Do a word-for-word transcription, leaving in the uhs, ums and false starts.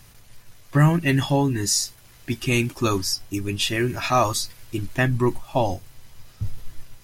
Brown and Holness became close, even sharing a house in Pembroke Hall.